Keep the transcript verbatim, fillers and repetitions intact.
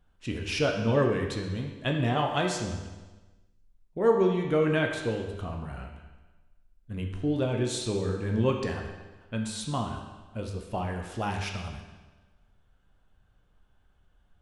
She had shut Norway to me, and now Iceland. Where will you go next, old comrade? And he pulled out his sword and looked at it, and smiled as the fire flashed on it.